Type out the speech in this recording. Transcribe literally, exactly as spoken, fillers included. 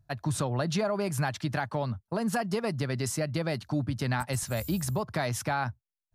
kusov el é dé žiaroviek značky Trakon. Len za deväť deväťdesiatdeväť kúpite na es vé iks bodka es ká.